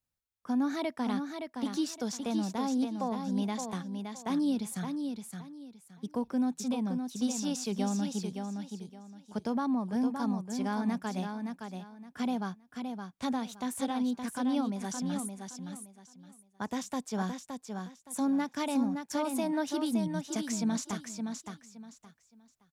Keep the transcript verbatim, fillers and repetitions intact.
この春から力士としての第一歩を踏み出したダニエルさん。異国の地での厳しい修行の日々、言葉も文化も違う中で、彼はただひたすらに高みを目指します。私たちはそんな彼の挑戦の日々に密着しました。